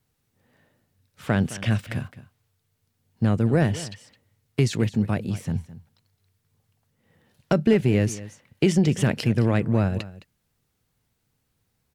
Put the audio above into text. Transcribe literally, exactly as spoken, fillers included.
Franz Kafka. Now the rest is written by Ethan. Oblivious isn't exactly the right word.